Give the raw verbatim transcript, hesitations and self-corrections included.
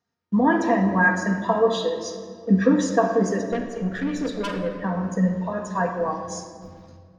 Montane wax and polishes improve scuff resistance, increases water repellence, and imparts high gloss.